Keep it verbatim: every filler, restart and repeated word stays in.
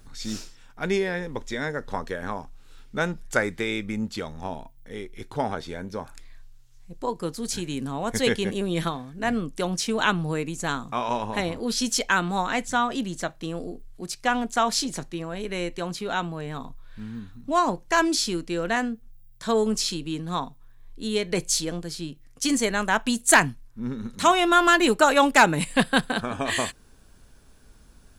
是啊，你目前啊，甲看起来吼，咱在地民众吼，诶诶看法是安怎？报告主持人吼，我最近因为吼，咱有中秋暗会，你知道？哦哦嘿，有时一暗吼爱走一二十场，有有一天走四十场的迄个中秋暗会吼。嗯。我有感受到咱桃园市民吼，伊的热情就是真侪人在比赞。嗯。桃园妈妈，你有够勇敢的。